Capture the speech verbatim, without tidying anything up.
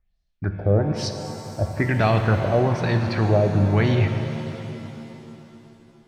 The turns? I figured out that I was able to ride way